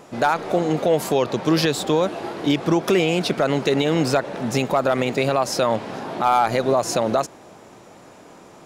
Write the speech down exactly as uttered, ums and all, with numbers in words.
Dá um conforto para o gestor e para o cliente, para não ter nenhum desenquadramento em relação à regulação das